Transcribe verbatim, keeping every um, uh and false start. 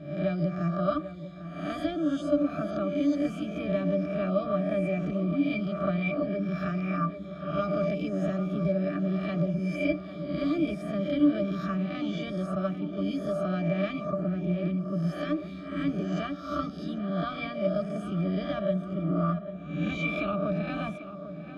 Raudekato, زين ورشتو حفتو بين أسيتي دابن كراوة وتزيات اللي عندي قانع وبندي خانعة. راپورتكي وزارة الدولة أمريكا دەرنووسێت لە هەندێک سەنتەر و بەندیخانەکانی ژێر دەسەڵاتی پۆلیس دەسەڵاتدارانی حکوومەتی هەرێمی کوردستان هەندێک جار خەڵکی منداڵیان لەگەڵ کەسی گەورەدا بەند کردووە. بەشێکی راپۆرتەکە باسی